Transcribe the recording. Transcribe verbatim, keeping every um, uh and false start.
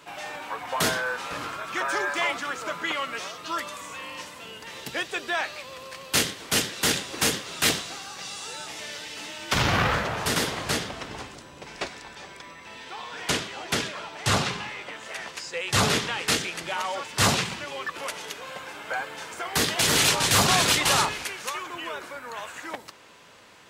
You're too dangerous to be on the streets! Hit the deck! Say good night, Singao. Still on foot. Back. Someone else. Drop the weapon or I'll shoot.